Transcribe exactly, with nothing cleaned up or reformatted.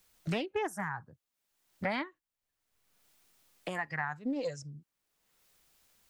bem pesada, né? Era grave mesmo.